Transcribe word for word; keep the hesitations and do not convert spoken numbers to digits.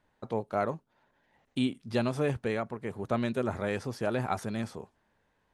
todo caro y ya no se despega porque justamente las redes sociales hacen eso.